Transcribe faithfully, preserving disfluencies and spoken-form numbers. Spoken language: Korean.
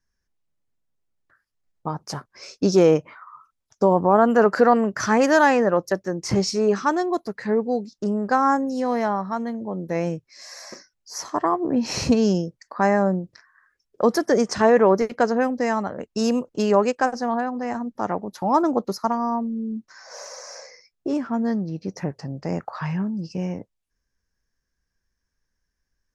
맞아. 이게 너 말한 대로 그런 가이드라인을 어쨌든 제시하는 것도 결국 인간이어야 하는 건데, 사람이 과연 어쨌든 이 자유를 어디까지 허용돼야 하나, 이, 이 여기까지만 허용돼야 한다라고 정하는 것도 사람이 하는 일이 될 텐데, 과연 이게